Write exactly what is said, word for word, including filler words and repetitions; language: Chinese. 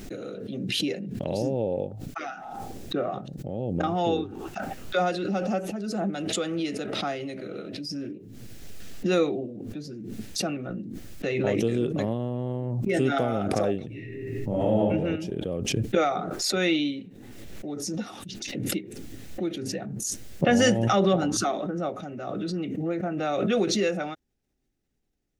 的影片哦，对啊，哦，然后对他就是他他他就是还蛮专业在拍那个就是热舞，就是像你们这一类的、那個，就是哦，就是帮人拍影哦，了解了解，对啊，所以我知道一点点，不过就这样子，但是澳洲很少很少看到，就是你不会看到，就我记得台湾